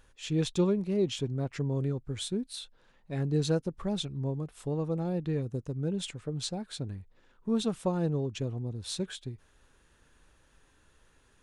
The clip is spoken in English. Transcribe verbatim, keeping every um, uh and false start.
She is still engaged in matrimonial pursuits, and is at the present moment full of an idea that the minister from Saxony, who is a fine old gentleman of sixty,